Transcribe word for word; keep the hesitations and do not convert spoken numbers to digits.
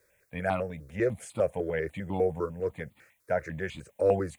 They not only give stuff away. If you go over and look at Doctor Dish's always